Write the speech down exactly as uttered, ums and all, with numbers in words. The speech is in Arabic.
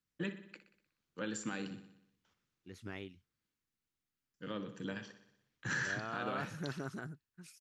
مالك ولا الاسماعيلي؟ الاسماعيلي. غلط، الاهلي. على يا واحد.